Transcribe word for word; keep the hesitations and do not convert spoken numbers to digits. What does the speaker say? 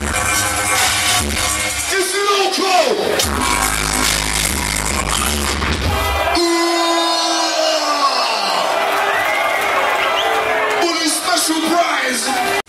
It's loco! But it's special prize!